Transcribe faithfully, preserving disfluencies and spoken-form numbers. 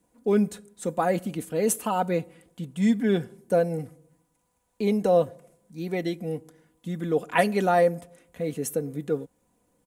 und sobald ich die gefräst habe, die Dübel dann in der jeweiligen Dübelloch eingeleimt, kann ich das dann wieder